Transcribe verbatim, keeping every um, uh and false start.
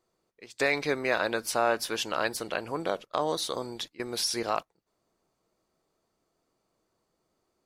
Ich denke mir eine Zahl zwischen eins und hundert aus und ihr müsst sie raten.